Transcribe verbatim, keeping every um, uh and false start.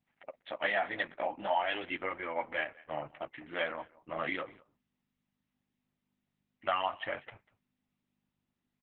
Insomma, io alla fine, oh, no, Elodie proprio, vabbè, no, infatti zero, no, io, no, certo.